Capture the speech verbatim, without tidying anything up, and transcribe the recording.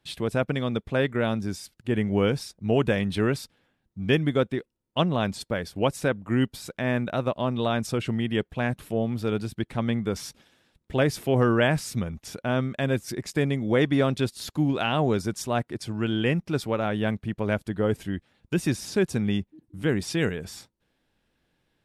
What's happening on the playgrounds is getting worse, more dangerous. Then we got the online space, WhatsApp groups and other online social media platforms that are just becoming this place for harassment. Um, and it's extending way beyond just school hours. It's like it's relentless what our young people have to go through. This is certainly very serious.